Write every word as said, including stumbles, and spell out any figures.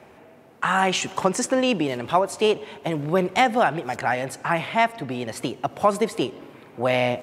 I should consistently be in an empowered state, and whenever I meet my clients, I have to be in a state, a positive state, where